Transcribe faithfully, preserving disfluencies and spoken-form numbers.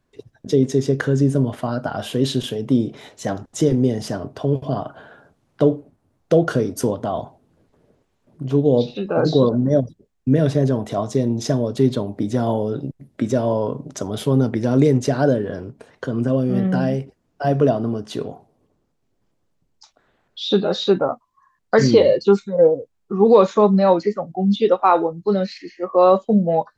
这这些科技这么发达，随时随地想见面、想通话，都都可以做到。如果是的，如是的。果没有没有现在这种条件，像我这种比较比较怎么说呢，比较恋家的人，可能在外面嗯，待待不了那么久。是的，是的。而嗯且就是如果说没有这种工具的话，我们不能实时和父母